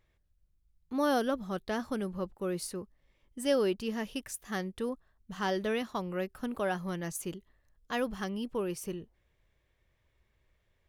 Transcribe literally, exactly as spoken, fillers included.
মই অলপ হতাশ অনুভৱ কৰিছো যে ঐতিহাসিক স্থানটো ভালদৰে সংৰক্ষণ কৰা হোৱা নাছিল আৰু ভাঙি পৰিছিল।